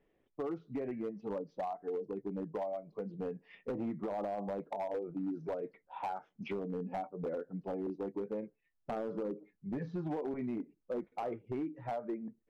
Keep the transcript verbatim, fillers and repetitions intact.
first getting into like soccer was like when they brought on Klinsmann, and he brought on like all of these like half German, half American players like with him. I was like, this is what we need. Like, I hate having